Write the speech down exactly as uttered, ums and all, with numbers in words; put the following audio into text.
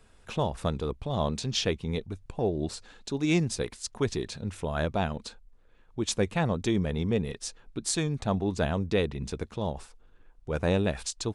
cloth under the plant and shaking it with poles till the insects quit it and fly about, which they cannot do many minutes, but soon tumble down dead into the cloth, where they are left till